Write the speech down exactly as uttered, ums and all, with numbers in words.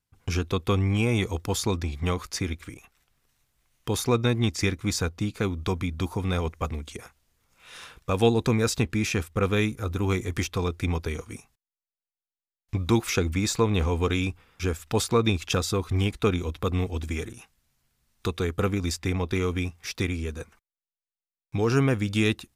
že toto nie je o posledných dňoch cirkvi. Posledné dni cirkvi sa týkajú doby duchovného odpadnutia. Pavol o tom jasne píše v prvej a druhej epištole Timotejovi. Duch však výslovne hovorí, že v posledných časoch niektorí odpadnú od viery. Toto je prvý list Timotejovi štyri jeden. Môžeme vidieť,